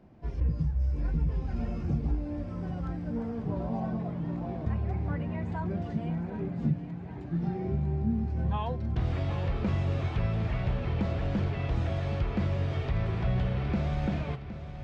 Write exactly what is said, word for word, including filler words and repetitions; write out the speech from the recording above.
Recording yourself today? No.